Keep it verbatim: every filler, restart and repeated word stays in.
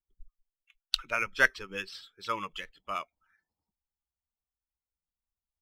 that objective is his own objective, but